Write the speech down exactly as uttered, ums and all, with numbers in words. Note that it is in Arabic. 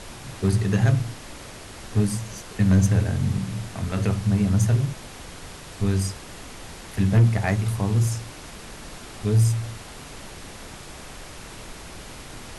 جزء ذهب، جزء مثلا عملات رقمية مثلا، جزء في البنك عادي خالص، جزء